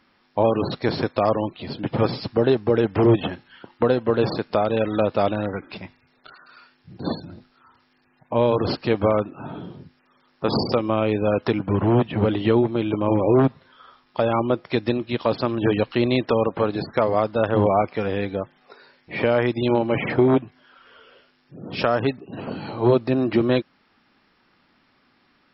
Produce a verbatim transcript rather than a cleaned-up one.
और उसके सितारों की, इसमें बस बड़े बड़े बुरुज हैं, बड़े बड़े सितारे अल्लाह ताला ने रखे। और उसके बाद अस्समाई ज़ातिल बुरूज वल यौमिल मौऊद, क़यामत के दिन की कसम जो यकीनी तौर पर जिसका वादा है वो आके रहेगा। शाहिदी व मशहूद, शाहिद वो दिन जुमे